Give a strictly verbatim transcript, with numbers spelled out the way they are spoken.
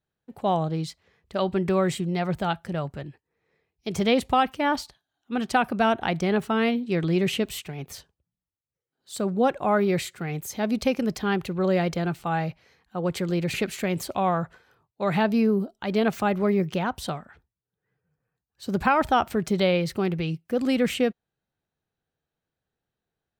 qualities to open doors you never thought could open. In today's podcast, I'm going to talk about identifying your leadership strengths. So what are your strengths? Have you taken the time to really identify uh, what your leadership strengths are, or have you identified where your gaps are? So the power thought for today is going to be good leadership